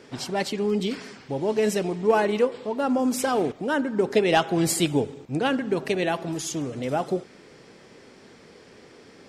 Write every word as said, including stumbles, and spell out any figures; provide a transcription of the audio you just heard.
Ekiba kirungi bw'oba ogenze mu ddwaliro ogamba omusawo nga ndudde okebera ku nsigo nga ndudde okebera ku musulo ne baku